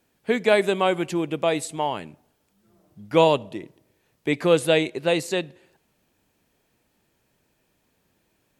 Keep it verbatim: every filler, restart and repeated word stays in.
Who gave them over to a debased mind? God did. Because they, they said,